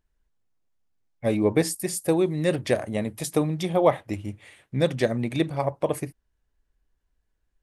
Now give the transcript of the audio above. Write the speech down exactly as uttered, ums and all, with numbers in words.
ايوه، بس تستوي بنرجع، يعني بتستوي من جهة واحدة هي، بنرجع بنقلبها على الطرف